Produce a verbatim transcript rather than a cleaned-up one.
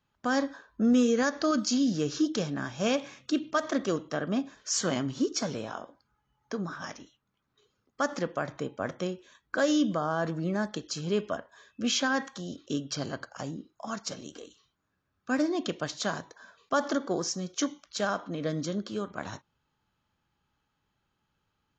पर मेरा तो जी यही कहना है कि पत्र के उत्तर में स्वयं ही चले आओ। तुम्हारी। पत्र पढ़ते पढ़ते कई बार वीणा के चेहरे पर विषाद की एक झलक आई और चली गई। पढ़ने के पश्चात पत्र को उसने चुपचाप निरंजन की ओर बढ़ा।